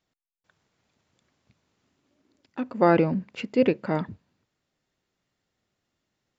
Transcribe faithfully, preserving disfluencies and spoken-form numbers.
аквариум четыре ка